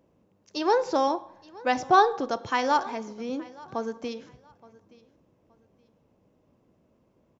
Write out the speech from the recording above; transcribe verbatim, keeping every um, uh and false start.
Even so, response to the pilot has been positive.